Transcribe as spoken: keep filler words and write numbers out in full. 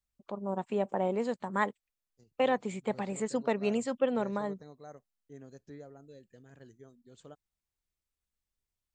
pornografía, para él eso está mal, Es pero a que ti sí te yo eso lo parece tengo súper bien y claro, súper yo eso lo normal. tengo claro y no te estoy hablando del tema de religión, yo solamente